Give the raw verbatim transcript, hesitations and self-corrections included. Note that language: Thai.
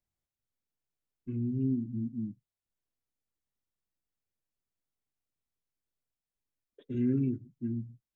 อืมอืมอืมอืมอืม